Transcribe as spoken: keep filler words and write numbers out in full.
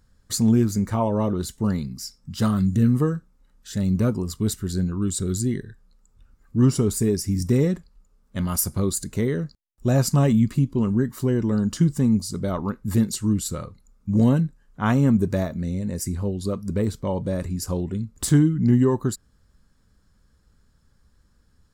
Person lives in Colorado Springs. John Denver? Shane Douglas whispers into Russo's ear. Russo says he's dead? Am I supposed to care? Last night, you people and Ric Flair learned two things about Vince Russo. One, I am the Batman, as he holds up the baseball bat he's holding. Two, New Yorkers